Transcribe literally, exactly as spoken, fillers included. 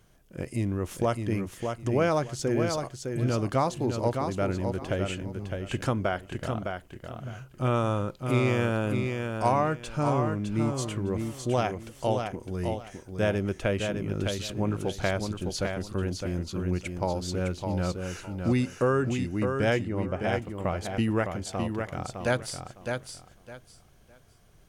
uh, in reflecting, in reflecting. The way I like to say it is, like to say it you know, the gospel is you know, ultimately about an invitation, about an invitation to come back to, to come back to God. Uh, uh, and, and our tone, our tone needs to reflect, needs to reflect ultimately, ultimately that invitation. That invitation. You know, there's this wonderful passage in Second Corinthians in which Paul says, you know, we urge you, we beg you on behalf of Christ, be reconciled to God. That's that's that's.